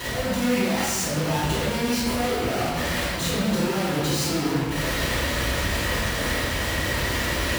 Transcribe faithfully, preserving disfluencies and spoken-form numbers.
Yes, it is quite well. So I'm glad to see you.